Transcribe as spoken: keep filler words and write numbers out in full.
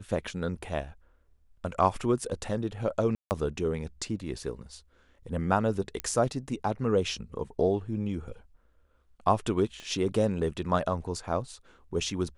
affection and care, and afterwards attended her own mother during a tedious illness, in a manner that excited the admiration of all who knew her. After which she again lived in my uncle's house, where she was